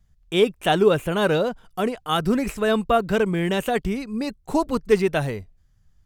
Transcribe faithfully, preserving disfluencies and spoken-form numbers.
एक चालू असणारं आणि आधुनिक स्वयंपाकघर मिळण्यासाठी मी खूप उत्तेजित आहे.